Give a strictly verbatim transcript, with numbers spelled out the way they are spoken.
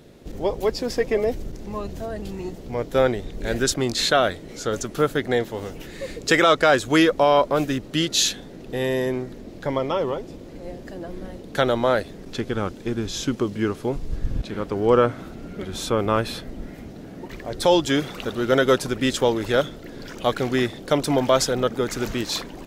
What, what's your second name? Motoni. Motoni, and this means shy, so it's a perfect name for her. Check it out, guys. We are on the beach in Kamanai, right? Yeah, Kanamai. Kanamai. Check it out. It is super beautiful. Check out the water. It is so nice. I told you that we're going to go to the beach while we're here. How can we come to Mombasa and not go to the beach?